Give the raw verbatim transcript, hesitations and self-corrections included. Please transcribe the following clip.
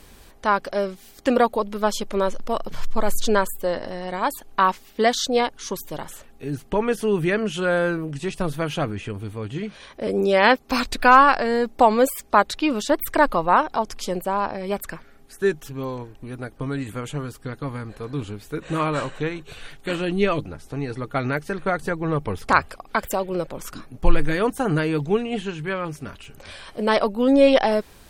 Tak, w tym roku odbywa się po, nas, po, po raz trzynasty raz, a w Lesznie szósty raz. Pomysł wiem, że gdzieś tam z Warszawy się wywodzi? Nie, paczka, pomysł paczki wyszedł z Krakowa od księdza Jacka. Wstyd, bo jednak pomylić Warszawę z Krakowem to duży wstyd, no ale okej. Okay. Że nie od nas, to nie jest lokalna akcja, tylko akcja ogólnopolska. Tak, akcja ogólnopolska. Polegająca najogólniej rzecz biorąc na czym? Najogólniej e,